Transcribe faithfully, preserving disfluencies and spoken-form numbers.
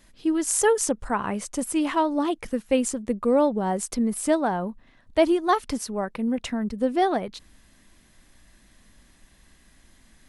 He was so surprised to see how like the face of the girl was to Masilo that he left his work and returned to the village.